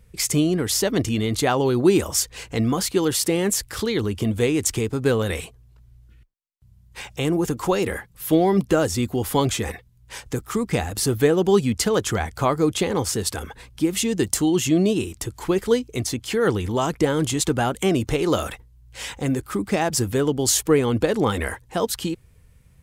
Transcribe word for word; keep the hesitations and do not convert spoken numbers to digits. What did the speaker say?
sixteen or seventeen inch alloy wheels, and muscular stance clearly convey its capability. And with Equator, form does equal function. The Crew Cab's available Utilitrack cargo channel system gives you the tools you need to quickly and securely lock down just about any payload. And the Crew Cab's available spray-on bed liner helps keep